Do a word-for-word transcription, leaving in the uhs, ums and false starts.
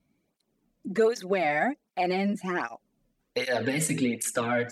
goes where and ends how? Yeah, basically it starts